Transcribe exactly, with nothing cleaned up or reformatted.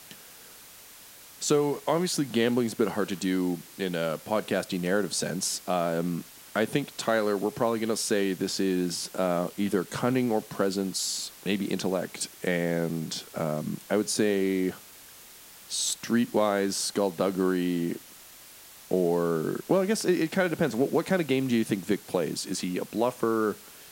So obviously gambling is a bit hard to do in a podcasting narrative sense. Um, I think, Tyler, we're probably going to say this is uh, either cunning or presence, maybe intellect. And um, I would say streetwise skullduggery or... Well, I guess it, it kind of depends. What, what kind of game do you think Vic plays? Is he a bluffer?